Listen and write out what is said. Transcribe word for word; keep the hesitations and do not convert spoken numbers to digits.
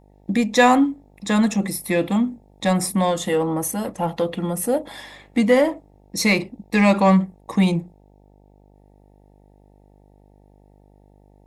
Bir Can, Can'ı çok istiyordum. Jon Snow şey olması, tahta oturması. Bir de şey Dragon Queen.